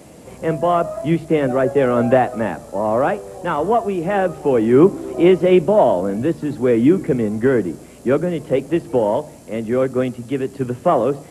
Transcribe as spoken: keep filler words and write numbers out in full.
And Bob, you stand right there on that map, all right? Now, what we have for you is a ball, and this is where you come in, Gertie. You're going to take this ball, and you're going to give it to the fellows.